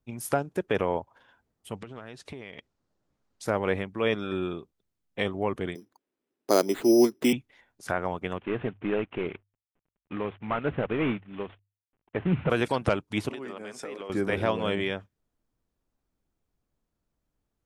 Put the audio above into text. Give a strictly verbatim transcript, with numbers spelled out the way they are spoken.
instante, pero son personajes que, o sea, por ejemplo, el, el Wolverine, Para mí su ulti, o sea, como que no tiene sentido de que los manda hacia arriba y los estrella contra el piso uy, no, esa literalmente y ulti los es muy deja a uno de buena. vida.